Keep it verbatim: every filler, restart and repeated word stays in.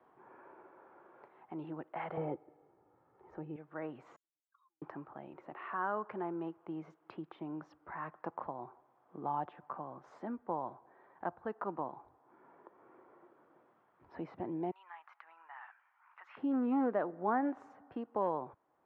And he would edit, so he'd erase, contemplate. He said, how can I make these teachings practical, logical, simple, applicable? So he spent many nights doing that. Because he knew that once people